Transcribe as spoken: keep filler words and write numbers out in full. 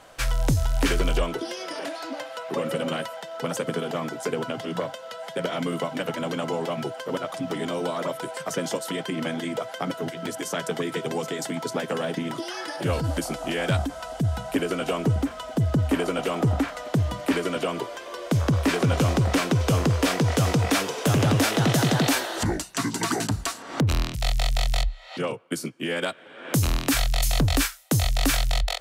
Killers in the jungle, run for them life. When I step into the jungle, say they would never move up. They better move up, never gonna win a Royal Rumble. But when I come through, you know what I'd love to. I send shots for your team and leader. I make a witness decide to vacate. The war's getting sweet just like a Ribena. Yo, listen, you hear that? Killers in the jungle, killers in the jungle, killers in the jungle, killers in the jungle, jungle, jungle, jungle, jungle, jungle, jungle, jungle, jungle, jungle. Yo, listen, you hear that?